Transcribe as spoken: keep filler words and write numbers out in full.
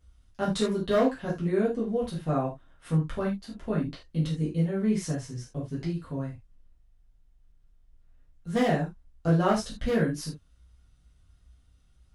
until the dog had lured the waterfowl from point to point into the inner recesses of the decoy. There, a last appearance of